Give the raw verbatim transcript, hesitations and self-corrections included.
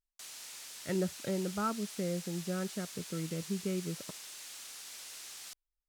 And the and the Bible says in John chapter three that he gave his